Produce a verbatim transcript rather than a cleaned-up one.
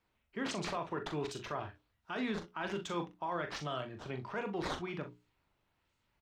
Here's some software tools to try. I use iZotope R X nine. It's an incredible suite of